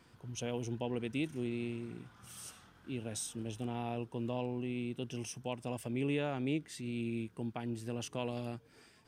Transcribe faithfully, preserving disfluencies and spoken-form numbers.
Com sabeu, és un poble petit, vull dir, i res, més donar el condol i tots el suport a la família, amics i companys de l'escola